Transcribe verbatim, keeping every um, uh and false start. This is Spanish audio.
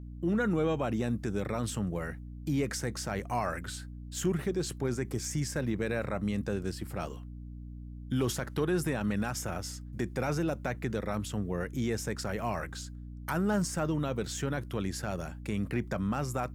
Una nueva variante de ransomware, E X X I ARGS, surge después de que CISA libera herramienta de descifrado. Los actores de amenazas detrás del ataque de ransomware E X X I ARGS han lanzado una versión actualizada que encripta más datos